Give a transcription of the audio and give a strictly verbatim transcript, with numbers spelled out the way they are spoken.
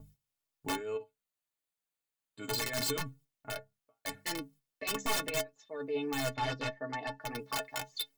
We'll do this again soon. All right. Bye. And thanks in advance for being my advisor for my upcoming podcast.